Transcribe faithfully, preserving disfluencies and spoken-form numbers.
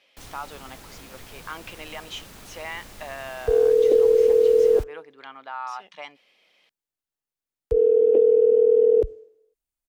stato e non è così, perché anche nelle amicizie eh, ci sono queste amicizie davvero che durano da sì. trenta